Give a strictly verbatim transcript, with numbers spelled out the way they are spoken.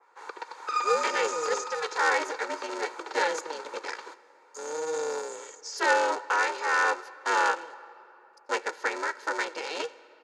I systematize everything that does need to be done. So I have um, like a framework for my day.